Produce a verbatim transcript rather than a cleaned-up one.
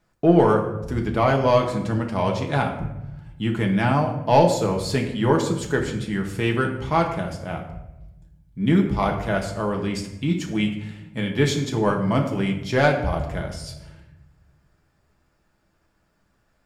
or through the Dialogues in Dermatology app. You can now also sync your subscription to your favorite podcast app. New podcasts are released each week in addition to our monthly J A D podcasts.